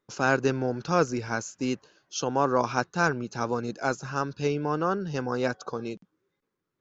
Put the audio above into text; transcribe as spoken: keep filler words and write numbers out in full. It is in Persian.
فرد ممتازی هستید، شما راحت‌تر می‌توانید از همپیمانان حمایت کنید.